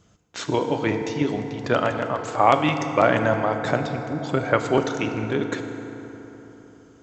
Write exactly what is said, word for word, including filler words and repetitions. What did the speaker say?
Zur Orientierung diente eine am Fahrweg bei einer markanten Buche hervortretende Quelle.